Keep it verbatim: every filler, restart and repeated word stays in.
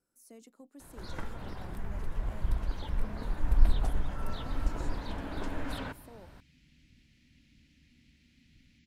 Surgical procedure four.